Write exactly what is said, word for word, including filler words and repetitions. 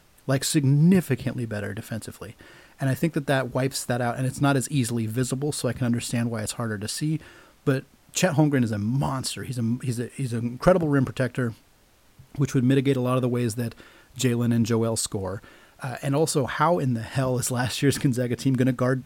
like significantly better defensively. And I think that that wipes that out, and it's not as easily visible, so I can understand why it's harder to see. But Chet Holmgren is a monster. He's a he's a he's an incredible rim protector, which would mitigate a lot of the ways that Jalen and Joel score. Uh, and also, how in the hell is last year's Gonzaga team going to guard